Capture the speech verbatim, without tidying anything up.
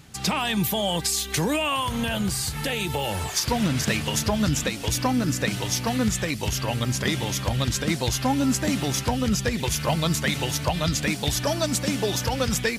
Time for Strong and Stable. Strong and Stable, Strong and Stable, Strong and Stable, Strong and Stable, Strong and Stable, Strong and Stable, Strong and Stable, Strong and Stable, Strong and Stable, Strong and Stable, Strong and Stable, Strong and Stable, Strong and Stable.